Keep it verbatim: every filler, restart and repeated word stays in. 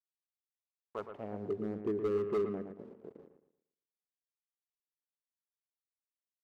webcam does not do very good microphone.